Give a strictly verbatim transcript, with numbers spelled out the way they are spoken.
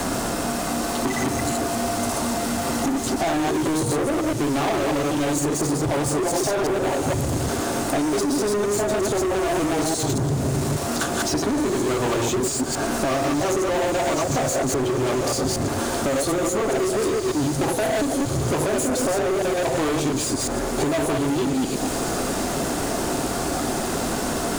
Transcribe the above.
And we now recognize this as a policy and this is sometimes one of the most significant revelations, uh, and has it all on our text in terms of the analysis. Uh, so let's look at this really. Offensive cyber operations can offer unique